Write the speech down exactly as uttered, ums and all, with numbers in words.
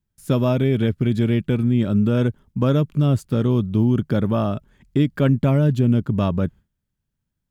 સવારે રેફ્રિજરેટરની અંદર બરફના સ્તરો દૂર કરવા એ કંટાળાજનક બાબત.